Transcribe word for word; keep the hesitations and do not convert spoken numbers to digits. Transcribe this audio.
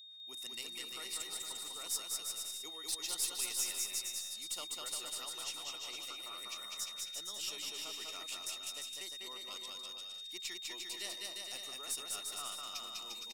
With the name your price from Progressive, it works just the way it says. You tell Progressive how much you want to pay for car insurance, and they'll show you coverage options that fit your budget. Get your quote today at progressive dot com.